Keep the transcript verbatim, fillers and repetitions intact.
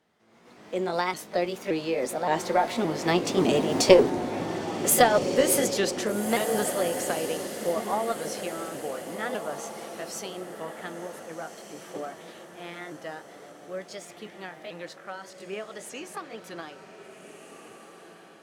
In the last thirty-three years, the last eruption was nineteen eighty-two. So this is just tremendously exciting for all of us here on board. None of us have seen Volcan Wolf erupt before, and uh, we're just keeping our fingers crossed to be able to see something tonight.